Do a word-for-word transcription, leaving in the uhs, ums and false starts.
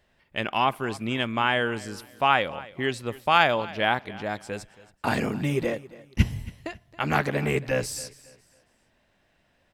and offers Nina Myers' file. Here's the file, Jack. And Jack says, I don't need it. I'm not going to need this.